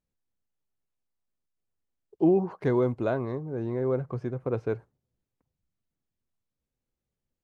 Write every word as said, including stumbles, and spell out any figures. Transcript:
Uh, qué buen plan, ¿eh? Medellín hay buenas cositas para hacer.